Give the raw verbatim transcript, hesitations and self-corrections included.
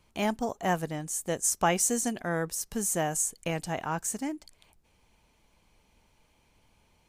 ample evidence that spices and herbs possess antioxidant,